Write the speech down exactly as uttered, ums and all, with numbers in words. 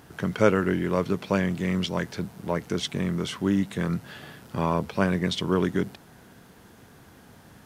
competitor. You love to play in games like to, like this game this week, and uh, playing against a really good team.